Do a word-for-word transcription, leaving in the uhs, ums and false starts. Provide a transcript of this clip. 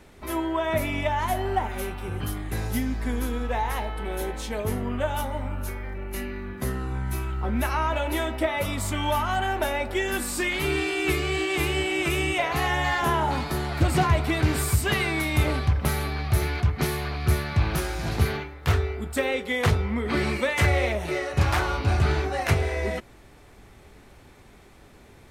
The way I like it, you could act mature. I'm not on your case, I wanna make you see, yeah, 'cause I can see we're taking a movie.